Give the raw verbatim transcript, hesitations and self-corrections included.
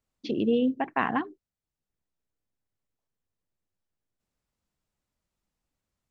Chị đi, vất vả lắm.